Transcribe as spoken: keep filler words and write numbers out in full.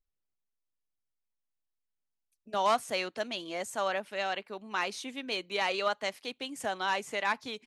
Nossa, eu também. Essa hora foi a hora que eu mais tive medo. E aí eu até fiquei pensando: "Ai, será que